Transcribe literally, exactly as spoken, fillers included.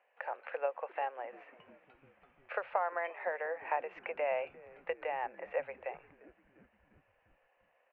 for local families. For farmer and herder, Hattie Skidday, the dam is everything.